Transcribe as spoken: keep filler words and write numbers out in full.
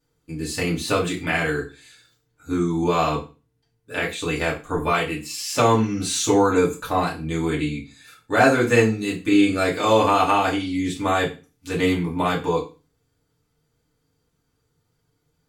the same subject matter who uh, actually have provided some sort of continuity rather than it being like, oh, haha, he used my the name of my book.